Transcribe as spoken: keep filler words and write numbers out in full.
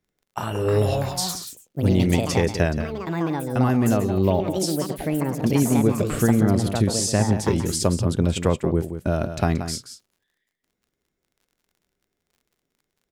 a lot when, when you meet tier ten. And I mean a lot. And I mean a lot. And even with the Primos of, and even with the Primos of two seventy, you're sometimes going to struggle with uh, tanks.